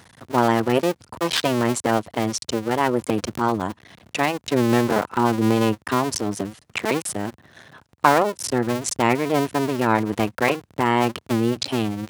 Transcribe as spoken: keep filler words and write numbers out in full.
While I waited, questioning myself as to what I would say to Paula, trying to remember all the many counsels of Teresa, our old servant staggered in from the yard with a great bag in each hand.